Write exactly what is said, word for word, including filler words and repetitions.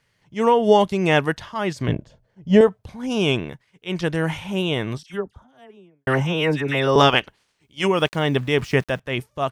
You're a walking advertisement. You're playing into their hands. You're putting in their hands and they love it. You are the kind of dipshit that they fuck